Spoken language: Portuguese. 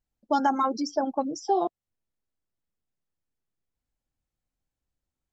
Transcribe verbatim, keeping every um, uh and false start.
quando a maldição começou.